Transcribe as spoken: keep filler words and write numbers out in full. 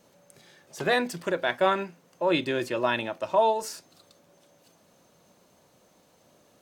So then to put it back on, all you do is you're lining up the holes.